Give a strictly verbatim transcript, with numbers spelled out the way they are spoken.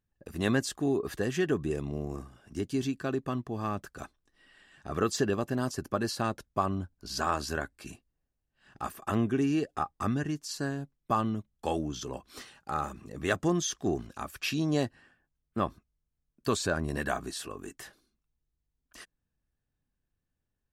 V Německu v téže době mu děti říkali pan Pohádka a v roce devatenáct set padesát pan Zázraky a v Anglii a Americe pan Kouzlo a v Japonsku a v Číně, no, to se ani nedá vyslovit.